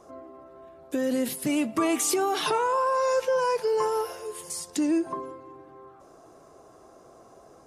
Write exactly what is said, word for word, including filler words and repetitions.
But if he breaks your heart like lovers do,